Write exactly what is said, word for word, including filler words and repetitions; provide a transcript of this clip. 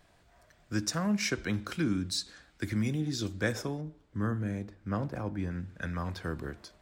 The township includes the communities of Bethel, Mermaid, Mount Albion, and Mount Herbert.